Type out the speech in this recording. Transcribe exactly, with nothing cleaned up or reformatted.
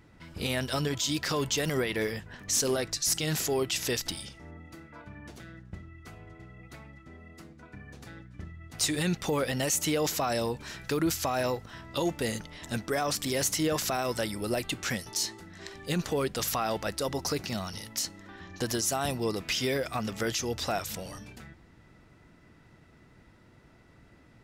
And under G-code generator, select SkinForge fifty. To import an S T L file, go to File, Open, and browse the S T L file that you would like to print. Import the file by double-clicking on it. The design will appear on the virtual platform.